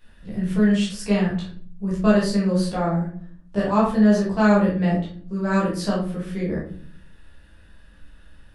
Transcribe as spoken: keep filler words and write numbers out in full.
and furnished scant, with but a single star, that often as a cloud it met, blew out itself for fear.